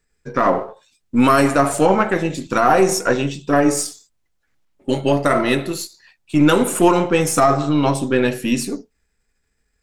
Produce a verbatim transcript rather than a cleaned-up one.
tal. Mas da forma que a gente traz, a gente traz comportamentos que não foram pensados no nosso benefício